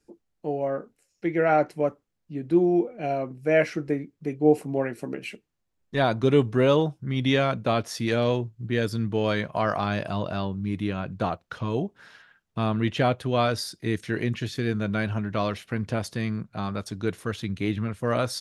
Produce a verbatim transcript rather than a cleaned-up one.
or figure out what you do, uh, where should they, they go for more information? Yeah, go to brill media dot co, B as in boy, R I L L media dot co. Um, reach out to us if you're interested in the nine hundred dollar sprint testing. Um, that's a good first engagement for us.